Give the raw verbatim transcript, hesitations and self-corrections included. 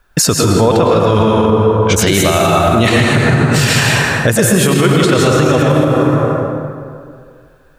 Ist das ein Wort? Also Streber. Ja. Es ist nicht unmöglich, dass das Ding auf